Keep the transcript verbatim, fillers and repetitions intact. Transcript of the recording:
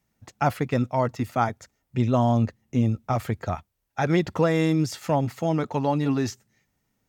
African artifacts belong in Africa. Amid claims from former colonialists